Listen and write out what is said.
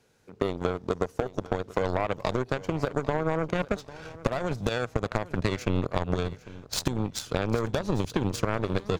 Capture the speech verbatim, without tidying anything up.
being the, the, the focal point for a lot of other tensions that were going on on campus, but I was there for the confrontation um, with students, and there were dozens of students surrounding the,